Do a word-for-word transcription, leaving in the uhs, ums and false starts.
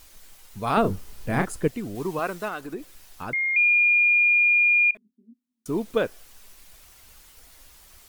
Wow! Tax கட்டி ஒரு வாரம் தான் ஆகுது. அது சூப்பர்.